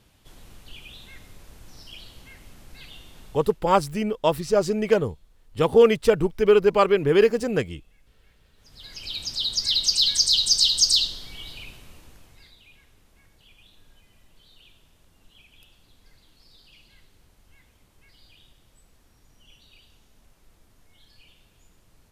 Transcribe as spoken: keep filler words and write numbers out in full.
গত পাঁচ দিন অফিসে আসেননি কেন? যখন ইচ্ছা ঢুকতে বেরোতে পারবেন ভেবে রেখেছেন নাকি?